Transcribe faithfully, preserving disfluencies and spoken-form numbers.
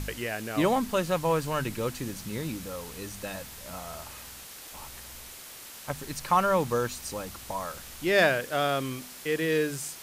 But yeah, no. You know, one place I've always wanted to go to that's near you though is that. Uh, fuck. I, it's Conor Oberst's like bar. Yeah, um, it is.